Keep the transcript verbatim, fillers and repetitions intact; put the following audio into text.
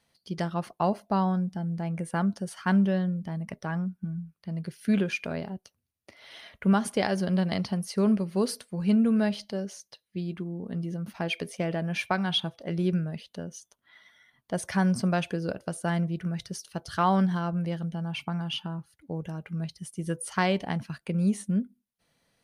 die darauf aufbauend dann dein gesamtes Handeln, deine Gedanken, deine Gefühle steuert. Du machst dir also in deiner Intention bewusst, wohin du möchtest, wie du in diesem Fall speziell deine Schwangerschaft erleben möchtest. Das kann zum Beispiel so etwas sein, wie du möchtest Vertrauen haben während deiner Schwangerschaft oder du möchtest diese Zeit einfach genießen.